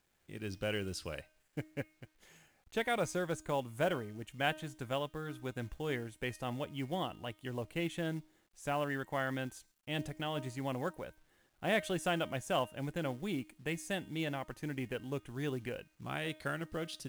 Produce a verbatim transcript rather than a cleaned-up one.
it is better this way. Check out a service called Vettery, which matches developers with employers based on what you want, like your location, salary requirements, and technologies you want to work with. I actually signed up myself, and within a week, they sent me an opportunity that looked really good. My current approach to